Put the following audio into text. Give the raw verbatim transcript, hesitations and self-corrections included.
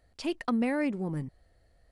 Take a married woman.